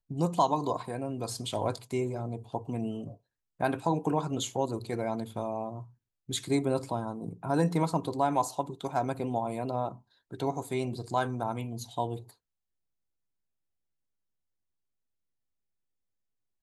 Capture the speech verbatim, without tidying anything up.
بنطلع برضه أحيانا بس مش أوقات كتير، يعني بحكم إن يعني بحكم كل واحد مش فاضي وكده يعني، ف مش كتير بنطلع يعني. هل أنت مثلا بتطلعي مع أصحابك تروحي أماكن معينة؟ بتروحوا فين؟ بتطلعي مع مين من صحابك؟